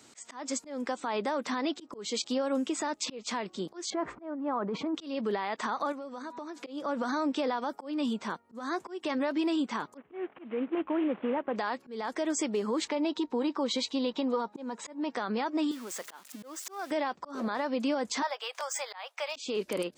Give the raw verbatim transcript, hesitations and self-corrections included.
था जिसने उनका फायदा उठाने की कोशिश की और उनके साथ छेड़छाड़ की। उस शख्स ने उन्हें ऑडिशन के लिए बुलाया था और वो वहाँ पहुँच गई और वहाँ उनके अलावा कोई नहीं था। वहाँ कोई कैमरा भी नहीं था। उसने उसके ड्रिंक में कोई नशीला पदार्थ मिलाकर उसे बेहोश करने की पूरी कोशिश की, लेकिन वो अपने मकसद में कामयाब नहीं हो सका। दोस्तों, अगर आपको हमारा वीडियो अच्छा लगे तो उसे लाइक करें, शेयर करें